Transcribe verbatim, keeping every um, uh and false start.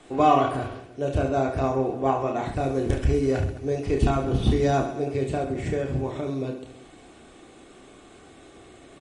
مباركة نتذاكر بعض الأحكام الفقهية من كتاب الصيام من كتاب الشيخ محمد